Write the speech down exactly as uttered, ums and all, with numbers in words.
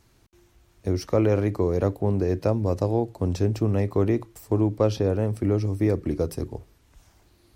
Euskal Herriko erakundeetan badago kontsentsu nahikorik foru-pasearen filosofia aplikatzeko.